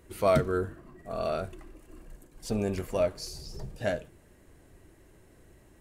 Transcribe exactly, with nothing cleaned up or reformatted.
fiber, uh, some Ninja Flex, pet.